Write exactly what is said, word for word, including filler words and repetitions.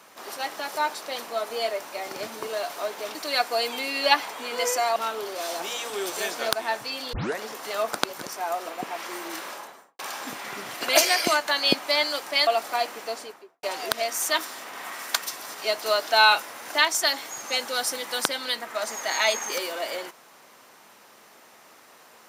Jos laittaa kaksi pentua vierekkäin, niin eihän niillä oikein jutuja, kun ei myyä, niin ne saa mallia. Ja niin, juu, juu, jos ne on vähän villiä, niin sitten ne oppii, että saa olla vähän villiä. Meillä tuota, niin pennu, pennu olla kaikki tosi pitkään yhdessä. Ja tuota, tässä pentuassa nyt on semmoinen tapaus, että äiti ei ole en.